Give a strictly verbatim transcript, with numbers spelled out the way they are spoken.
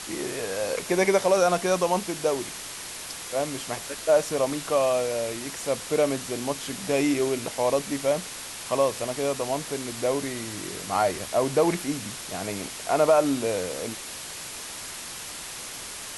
كده كده خلاص انا كده ضمنت الدوري، فاهم؟ مش محتاج بقى سيراميكا يكسب بيراميدز الماتش الجاي والحوارات دي، فاهم؟ خلاص انا كده ضمنت ان الدوري معايا او الدوري في ايدي، يعني انا بقى ال